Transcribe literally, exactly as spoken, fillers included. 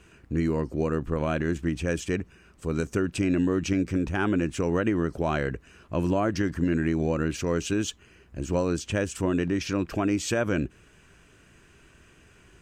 New York water providers be tested for the thirteen emerging contaminants already required of larger community water sources, as well as test for an additional twenty-seven.